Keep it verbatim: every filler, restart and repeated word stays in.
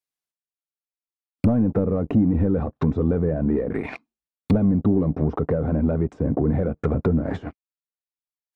Nainen tarraa kiinni hellehattunsa leveään lieriin. Lämmin tuulenpuuska käy hänen lävitseen kuin herättävä tönäisy.